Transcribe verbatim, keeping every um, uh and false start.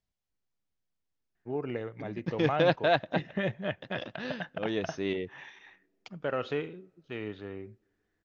Burle, maldito manco. Oye, sí. Pero sí, sí, sí.